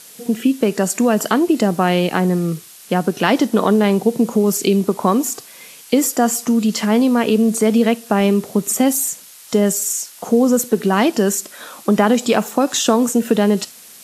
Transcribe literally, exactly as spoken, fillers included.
Ein Feedback, das du als Anbieter bei einem ja, begleiteten Online-Gruppenkurs eben bekommst, ist, dass du die Teilnehmer eben sehr direkt beim Prozess des Kurses begleitest und dadurch die Erfolgschancen für deine